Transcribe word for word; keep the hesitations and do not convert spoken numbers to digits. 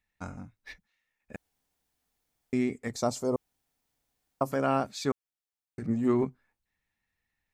εξάσφαιρο σε παιχνιδιού